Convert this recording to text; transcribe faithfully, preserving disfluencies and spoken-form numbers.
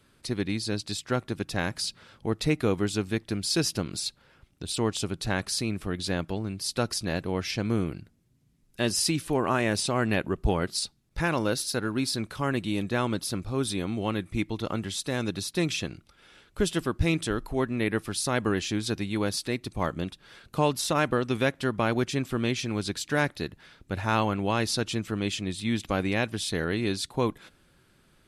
activities as destructive attacks or takeovers of victim systems, the sorts of attacks seen, for example, in Stuxnet or Shamoon. As C four I S R Net reports, panelists at a recent Carnegie Endowment Symposium wanted people to understand the distinction. Christopher Painter, coordinator for cyber issues at the U S State Department, called cyber the vector by which information was extracted, but how and why such information is used by the adversary is, quote,